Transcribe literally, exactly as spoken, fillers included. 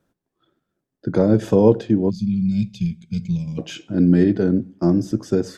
The guy thought he was a lunatic at large and made an unsuccessful